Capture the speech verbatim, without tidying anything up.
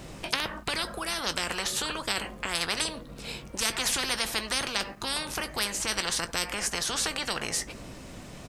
ha procurado darle su lugar a Evelyn, ya que suele defenderla con frecuencia de los ataques de sus seguidores